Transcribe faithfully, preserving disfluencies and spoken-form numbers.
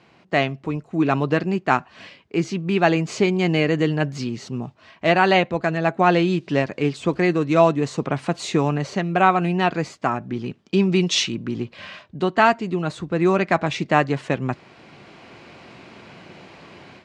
tempo in cui la modernità esibiva le insegne nere del nazismo. Era l'epoca nella quale Hitler e il suo credo di odio e sopraffazione sembravano inarrestabili, invincibili, dotati di una superiore capacità di affermazione.